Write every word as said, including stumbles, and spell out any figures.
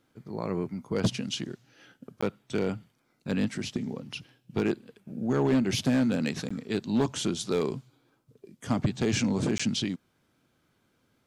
a lot of open questions here, but uh, and interesting ones. But it, where we understand anything, it looks as though computational efficiency